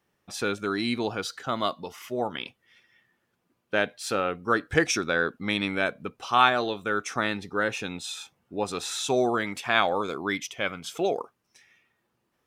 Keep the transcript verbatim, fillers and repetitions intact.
says their evil has come up before me. That's a great picture there, meaning that the pile of their transgressions was a soaring tower that reached heaven's floor.